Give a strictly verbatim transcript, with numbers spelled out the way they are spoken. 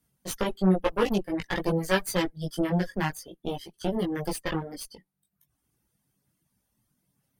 стойкими поборниками Организации Объединенных Наций и эффективной многосторонности.